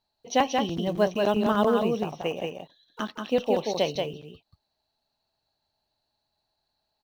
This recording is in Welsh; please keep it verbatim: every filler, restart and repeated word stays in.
Gyda hi newyddion mawr iddo fe ac i'r holl deulu.